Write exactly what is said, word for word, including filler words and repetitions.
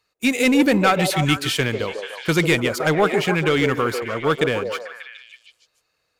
And even not just unique to Shenandoah. Because again, yes, I work at Shenandoah University. I work at Edge.